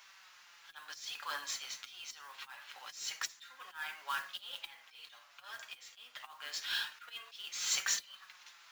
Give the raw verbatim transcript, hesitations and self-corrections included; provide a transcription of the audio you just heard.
Number sequence is T zero five four six two nine one A and date of birth is eighth August twenty sixteen.